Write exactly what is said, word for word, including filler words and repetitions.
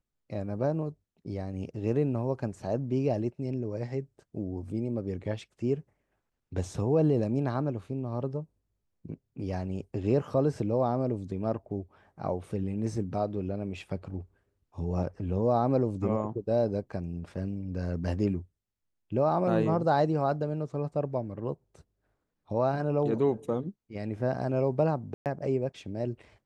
يعني بانو، يعني غير ان هو كان ساعات بيجي عليه اتنين لواحد وفيني ما بيرجعش كتير، بس هو اللي لامين عمله فيه النهارده يعني غير خالص اللي هو عمله في دي ماركو، او في اللي نزل بعده اللي انا مش فاكره. هو اللي هو عمله في دي اه. ماركو ده ده كان فاهم، ده بهدله. اللي هو عمله ايوه. النهارده عادي، هو عدى منه ثلاث اربع مرات. هو انا يا لو دوب فاهم. يعني فانا لو بلعب بلعب اي باك شمال،